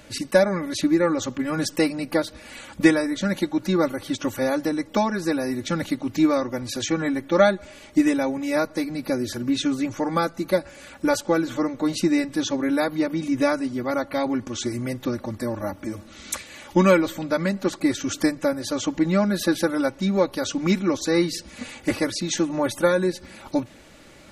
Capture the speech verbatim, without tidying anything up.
Visitaron y recibieron las opiniones técnicas de la Dirección Ejecutiva del Registro Federal de Electores, de la Dirección Ejecutiva de Organización Electoral y de la Unidad Técnica de Servicios de Informática, las cuales fueron coincidentes sobre la viabilidad de llevar a cabo el procedimiento de conteo rápido. Uno de los fundamentos que sustentan esas opiniones es el relativo a que asumir los seis ejercicios muestrales